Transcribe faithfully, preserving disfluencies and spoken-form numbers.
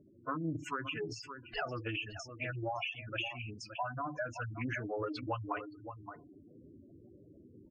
Burning fridges, televisions, and washing machines are not as unusual as one might.